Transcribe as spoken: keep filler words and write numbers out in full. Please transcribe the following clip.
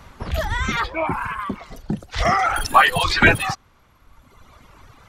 My ultimate is